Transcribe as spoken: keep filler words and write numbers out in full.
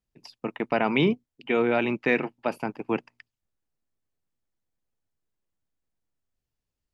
Entonces, porque para mí, yo veo al Inter bastante fuerte.